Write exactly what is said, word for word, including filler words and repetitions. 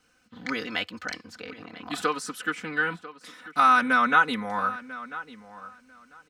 really making print and skating anymore. You still have a subscription, Graham? Uh, no, not anymore. Uh, no, not anymore.